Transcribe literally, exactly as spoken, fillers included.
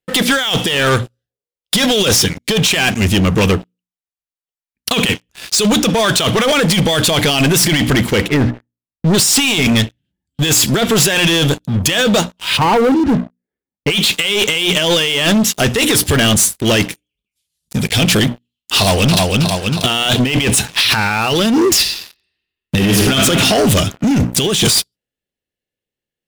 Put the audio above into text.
if you're out there, give a listen. Good chatting with you, my brother. Okay, so with the bar talk, what I want to do bar talk on, and this is going to be pretty quick, is we're seeing this Representative Deb Haaland, H A A L A N, I think it's pronounced like in the country, Holland, Holland, Holland. Uh, maybe it's Haaland. Maybe it's pronounced like halva. Mm, delicious.